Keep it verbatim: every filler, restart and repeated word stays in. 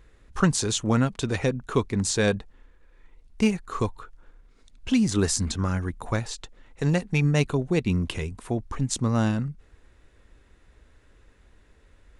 Princess went up to the head cook and said, "Dear cook, please listen to my request and let me make a wedding cake for Prince Milan."